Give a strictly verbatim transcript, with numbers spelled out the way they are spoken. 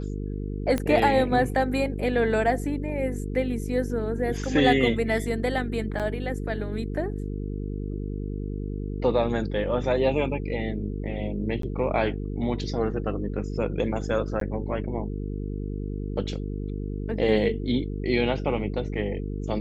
Es que además Eh, también el olor a cine es delicioso, o sea, es como la sí, combinación del ambientador y las palomitas. totalmente. O sea, ya se cuenta que en, en México hay muchos sabores de palomitas, o sea, demasiados, o sea, como, hay como ocho. Ok. Eh, y, y unas palomitas que son